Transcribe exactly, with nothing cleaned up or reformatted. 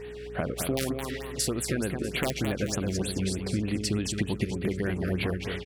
private form. So it's kind of attracting that, that's something that's in the community too, is people getting bigger and larger.